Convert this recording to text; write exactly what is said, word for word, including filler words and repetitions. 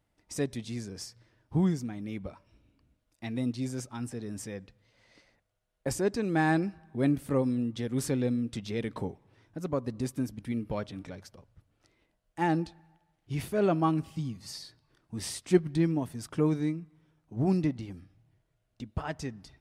He said to Jesus, "Who is my neighbor?" And then Jesus answered and said, "A certain man went from Jerusalem to Jericho." That's about the distance between Potch and Klerksdorp. "And he fell among thieves, who stripped him of his clothing, wounded him, departed,